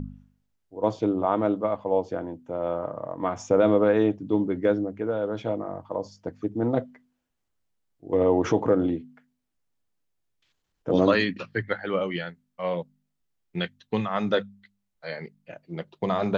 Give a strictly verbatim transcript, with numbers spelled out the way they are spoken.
وراس العمل بقى خلاص، يعني انت مع السلامه بقى، ايه تدوم بالجزمه كده يا باشا، انا خلاص استكفيت منك وشكرا ليك. تمام. والله ده فكره حلوه قوي يعني. اه انك تكون عندك يعني انك تكون عندك